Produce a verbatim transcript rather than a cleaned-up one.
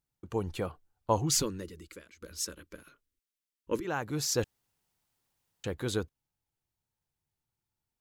pontja a huszonnegyedik versben szerepel. A világ összese között